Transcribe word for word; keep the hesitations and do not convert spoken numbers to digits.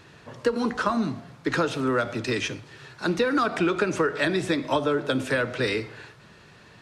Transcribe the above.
They won't come because of the reputation. And they're not looking for anything other than fair play.